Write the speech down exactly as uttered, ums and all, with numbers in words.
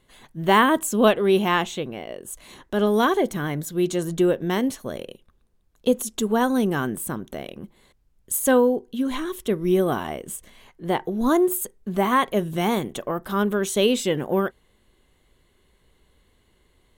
That's what rehashing is. But a lot of times we just do it mentally. It's dwelling on something. So you have to realize that once that event or conversation or